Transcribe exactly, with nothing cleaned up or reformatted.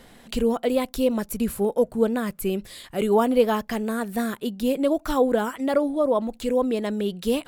Kirwo ria kimatirifu ukuona ati riũa nĩ rĩgakana thaa ingĩ nĩ gũkaura na rũhuho rwamũkĩrwo mĩena mĩingĩ